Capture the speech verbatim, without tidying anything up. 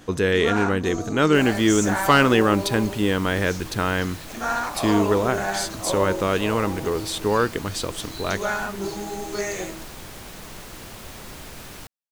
day, ended my day with another interview, and then finally around ten p.m. I had the time to relax. And so I thought, you know what, I'm going to go to the store, get myself some black